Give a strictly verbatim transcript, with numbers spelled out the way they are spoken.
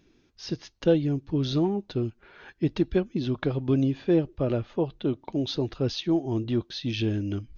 Cette taille imposante était permise au Carbonifère par la forte concentration en dioxygène.